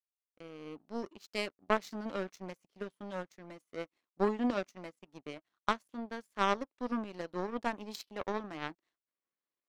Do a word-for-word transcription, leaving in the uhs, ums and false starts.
Eee, bu, işte, başının ölçülmesi, kilosunun ölçülmesi, boyunun ölçülmesi gibi aslında sağlık durumuyla doğrudan ilişkili olmayan